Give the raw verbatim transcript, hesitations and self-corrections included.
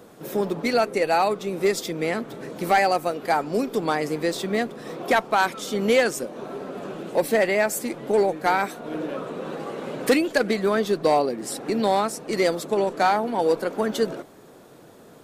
O fundo bilateral de investimento, que vai alavancar muito mais investimento, que a parte chinesa oferece colocar trinta bilhões de dólares e nós iremos colocar uma outra quantidade.